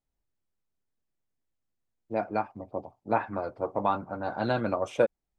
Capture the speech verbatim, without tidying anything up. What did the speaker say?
لا، لحمة طبعا، لحمة طبعا. أنا أنا من عشاق